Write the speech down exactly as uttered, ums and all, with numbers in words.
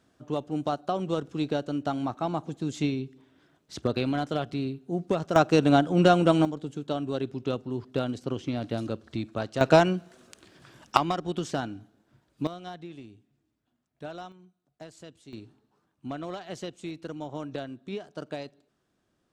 dua puluh empat tahun dua ribu tiga tentang Mahkamah Konstitusi sebagaimana telah diubah terakhir dengan Undang-Undang Nomor tujuh Tahun dua ribu dua puluh dan seterusnya dianggap dibacakan. Amar putusan mengadili dalam eksepsi, menolak eksepsi termohon dan pihak terkait